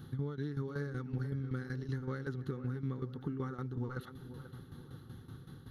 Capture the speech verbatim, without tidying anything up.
هو ليه هواية مهمة؟ ليه الهواية لازم تبقى مهمة ويبقى كل واحد عنده هواية في